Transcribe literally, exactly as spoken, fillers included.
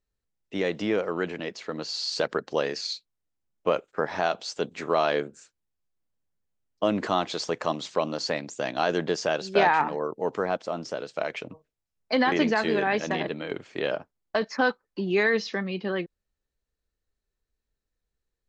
the idea originates from a separate place, but perhaps the drive unconsciously comes from the same thing, either dissatisfaction yeah. or or perhaps unsatisfaction. And that's exactly what I said. Need to move. Yeah. It took years for me to like